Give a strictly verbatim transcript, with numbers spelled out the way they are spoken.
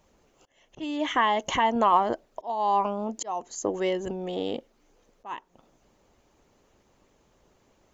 He had carried on jobs with me, but